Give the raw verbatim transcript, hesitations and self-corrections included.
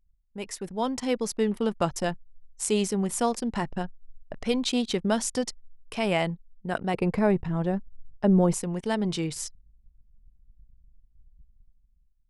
Mix with one tablespoonful of butter, season with salt and pepper, a pinch each of mustard, cayenne, nutmeg and curry powder, and moisten with lemon juice.